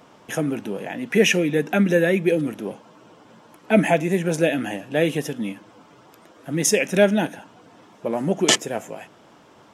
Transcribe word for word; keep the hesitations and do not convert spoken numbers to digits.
خەم مردووە یعنی پێشەوەی لە ئەم لەلایەک بێ ئەو مردووە ئەم حادیثەش بەس لای ئەم هەیە لایەکەتر نییە ئەمەی سێ ئێعتراف ناکە بەڵام وەکو ئێعتراف وایە